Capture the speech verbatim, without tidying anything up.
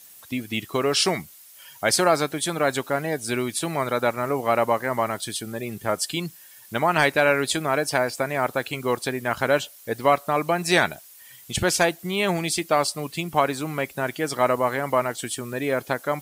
Ակտիվ դիրքորոշում։ Այսօր Ազատություն ռադիոկայանի հետ զրույցում անդրադառնալով Ղարաբաղյան բանակցությունների ընթացքին նման հայտարարություն արեց Հայաստանի արտաքին գործերի նախարար Էդվարդ Նալբանդյանը։ Ինչպես հայտնի է, հունիսի տասնութին Փարիզում մեկնարկեց Ղարաբաղյան բանակցությունների հերթական